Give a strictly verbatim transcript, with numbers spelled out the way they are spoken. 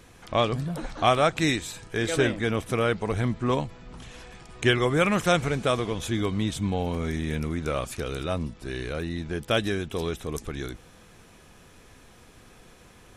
Claro. Arakis es el que nos trae, por ejemplo, que el gobierno está enfrentado consigo mismo y en huida hacia adelante. Hay detalle de todo esto en los periódicos.